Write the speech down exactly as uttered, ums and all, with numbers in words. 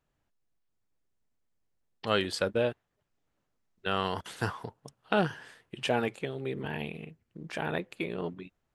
Oh, you said that? No, no. You're trying to kill me, man. You're trying to kill me.